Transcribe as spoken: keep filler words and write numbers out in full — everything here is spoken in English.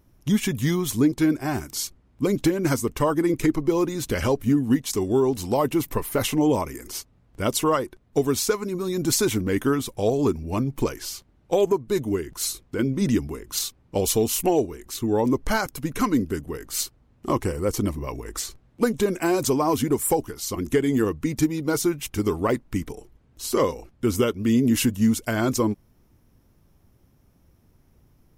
You should use LinkedIn Ads. LinkedIn has the targeting capabilities to help you reach the world's largest professional audience. That's right. Over seventy million decision makers all in one place. All the big wigs, then medium wigs. Also small wigs who are on the path to becoming big wigs. Okay, that's enough about wigs. LinkedIn Ads allows you to focus on getting your B two B message to the right people. So, does that mean you should use ads on